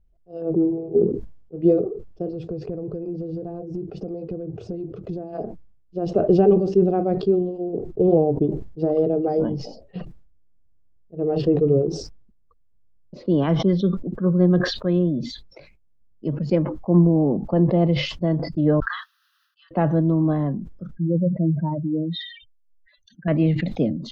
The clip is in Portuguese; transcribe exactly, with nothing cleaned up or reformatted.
Um, havia certas coisas que eram um bocadinho exageradas e depois também acabei por sair porque já, já, está, já não considerava aquilo um hobby, já era mais, era mais rigoroso. Sim, às vezes o, o problema que se põe é isso. Eu, por exemplo, como quando era estudante de yoga, eu estava numa, porque yoga tem várias, várias vertentes.